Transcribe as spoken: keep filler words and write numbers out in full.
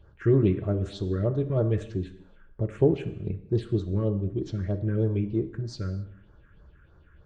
Truly, I was surrounded by mysteries, but fortunately this was one with which I had no immediate concern.